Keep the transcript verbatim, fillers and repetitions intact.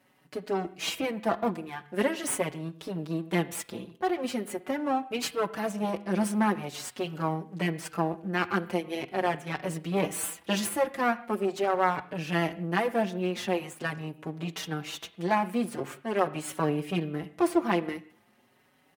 tytuł Święto Ognia w reżyserii Kingi Dębskiej. Parę miesięcy temu mieliśmy okazję rozmawiać z Kingą Dębską na antenie radia S B S. Reżyserka powiedziała, że najważniejsza jest dla niej publiczność. Dla widzów robi swoje filmy. Posłuchajmy.